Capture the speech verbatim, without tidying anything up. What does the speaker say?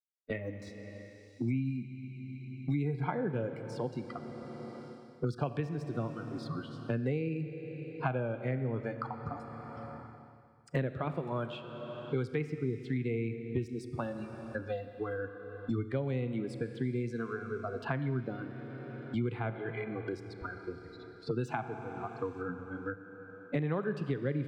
And we we had hired a consulting company. It was called Business Development Resource, and they had an annual event called Profit Launch. And at Profit Launch, it was basically a three-day business planning event where you would go in, you would spend three days in a room, and by the time you were done, you would have your annual business plan for the next year. So this happened in October and November. And in order to get ready